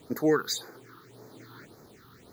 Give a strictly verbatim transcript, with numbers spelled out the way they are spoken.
toward us.